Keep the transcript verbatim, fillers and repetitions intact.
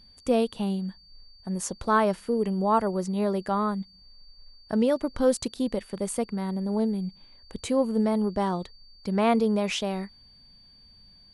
Day came, and the supply of food and water was nearly gone. Emil proposed to keep it for the sick man and the women, but two of the men rebelled, demanding their share.